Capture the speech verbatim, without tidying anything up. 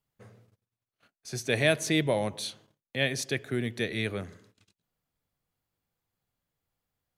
Es ist der Herr Zebaoth, er ist der König der Ehre.